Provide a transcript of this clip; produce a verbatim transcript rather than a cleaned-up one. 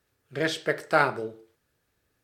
respectabel